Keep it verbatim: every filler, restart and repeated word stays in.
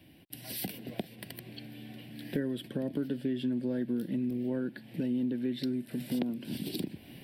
There was proper division of labor in the work they individually performed.